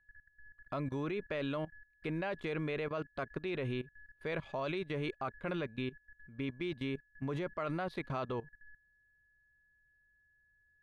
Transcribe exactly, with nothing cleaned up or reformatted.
ਅੰਗੂਰੀ ਪਹਿਲੋਂ ਕਿੰਨਾ ਚਿਰ ਮੇਰੇ ਵੱਲ ਤੱਕਦੀ ਰਹੀ, ਫਿਰ ਹੌਲੀ ਜਿਹੀ ਆਖਣ ਲੱਗੀ, ਬੀਬੀ ਜੀ ਮੁਝੇ ਪੜ੍ਹਨਾ ਸਿਖਾ ਦੋ.